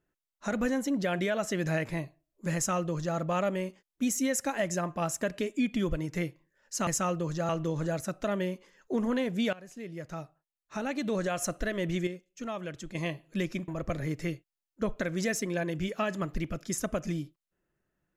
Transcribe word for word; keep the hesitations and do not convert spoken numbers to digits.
हरभजन सिंह जांडियाला से विधायक हैं। वह साल दो हज़ार बारह में पीसीएस का एग्जाम पास करके ईटीओ बने थे। साल दो हज़ार सत्रह में उन्होंने वीआरएस ले लिया था। हालांकि दो हज़ार सत्रह में भी वे चुनाव लड़ चुके हैं, लेकिन नंबर पर रहे थे। डॉक्टर विजय सिंगला ने भी आज मंत्री पद की शपथ ली।